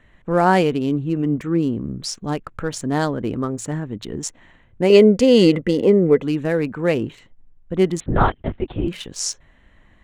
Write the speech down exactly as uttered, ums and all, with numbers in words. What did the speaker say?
Variety in human dreams, like personality among savages, may indeed be inwardly very great, but it is not efficacious.